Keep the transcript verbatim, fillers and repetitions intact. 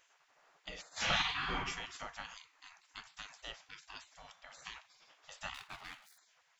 is twenty hundred children in extensive after school tuition. Is that correct?